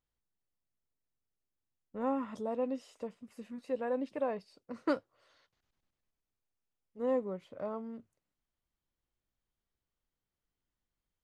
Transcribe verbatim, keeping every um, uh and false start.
Ja, hat leider nicht, der fünfzig fünfzig hat leider nicht gereicht. Na ja, gut. Ähm,